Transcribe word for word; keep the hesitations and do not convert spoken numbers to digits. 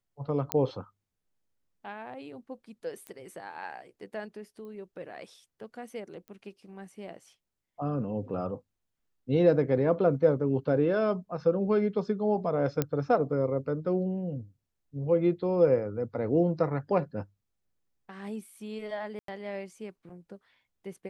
¿Cómo están las cosas? Ay, un poquito estresada de tanto estudio, pero ay, toca hacerle porque ¿qué más se hace? Ah, no, claro. Mira, te quería plantear, ¿te gustaría hacer un jueguito así como para desestresarte? De repente un, un jueguito de, de preguntas, respuestas. Ay, sí, dale, dale, a ver si de pronto despejamos